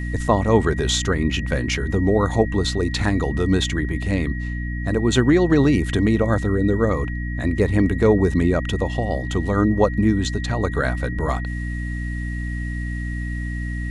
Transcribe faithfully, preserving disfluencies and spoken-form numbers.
I thought over this strange adventure, the more hopelessly tangled the mystery became, and it was a real relief to meet Arthur in the road and get him to go with me up to the hall to learn what news the telegraph had brought.